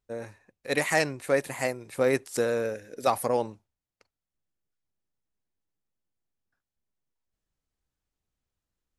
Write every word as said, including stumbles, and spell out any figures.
آه، ريحان، شوية ريحان، شوية آه، زعفران.